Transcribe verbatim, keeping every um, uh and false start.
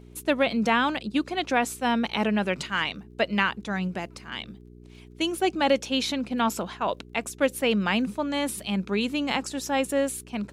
Once they're written down, you can address them at another time, but not during bedtime. Things like meditation can also help. Experts say mindfulness and breathing exercises can